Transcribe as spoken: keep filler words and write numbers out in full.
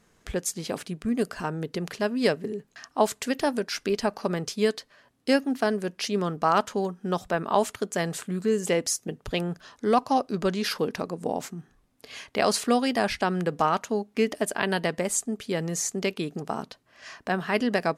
plötzlich auf die Bühne kam mit dem Klavier will. Auf Twitter wird später kommentiert, irgendwann wird Szymon Bartow noch beim Auftritt seinen Flügel selbst mitbringen, locker über die Schulter geworfen. Der aus Florida stammende Bartow gilt als einer der besten Pianisten der Gegenwart. Beim Heidelberger